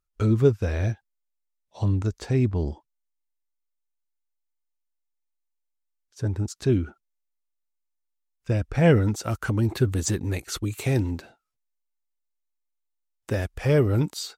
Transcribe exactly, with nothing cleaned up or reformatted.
over there on the table. Sentence two. Their parents are coming to visit next weekend. Their parents